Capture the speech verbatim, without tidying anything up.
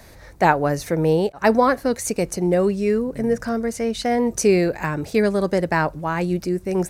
that was for me. I want folks to get to know you in this conversation, to um, hear a little bit about why you do things